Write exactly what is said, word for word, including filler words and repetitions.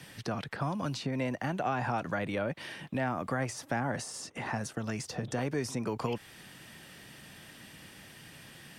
dot com on TuneIn and iHeartRadio. Now, Grace Farris has released her debut single called